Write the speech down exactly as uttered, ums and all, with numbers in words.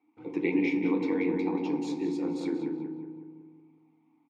but the Danish military intelligence is uncertain.